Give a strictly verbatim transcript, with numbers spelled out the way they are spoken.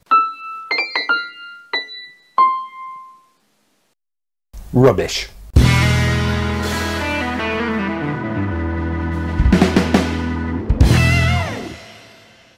Rubbish.